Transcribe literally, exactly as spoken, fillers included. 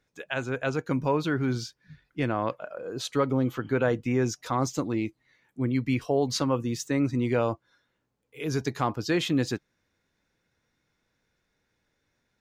as a as a composer who's, you know, uh, struggling for good ideas constantly, when you behold some of these things and you go, is it the composition? Is it